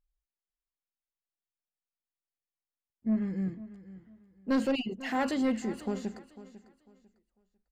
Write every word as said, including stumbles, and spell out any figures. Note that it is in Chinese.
嗯嗯嗯，那所以他这些举措是